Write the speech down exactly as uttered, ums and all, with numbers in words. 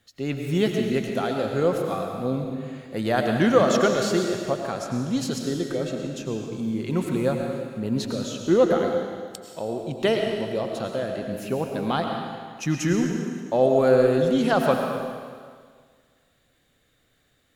Det er virkelig, virkelig dejligt at høre fra nogle af jer, der lytter, og skønt at se, at podcasten lige så stille gør sit indtog i endnu flere menneskers øregange. Og i dag, hvor vi optager, der er det den fjortende maj tyve tyve, og øh, lige her for